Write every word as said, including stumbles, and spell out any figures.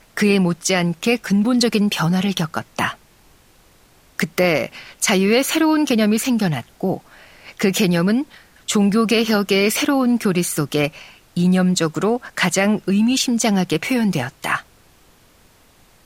그에 못지않게 근본적인 변화를 겪었다. 그때 자유의 새로운 개념이 생겨났고 그 개념은 종교개혁의 새로운 교리 속에 이념적으로 가장 의미심장하게 표현되었다.